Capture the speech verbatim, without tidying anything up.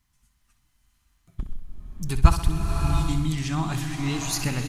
De partout, mille et mille gens affluaient jusqu'à la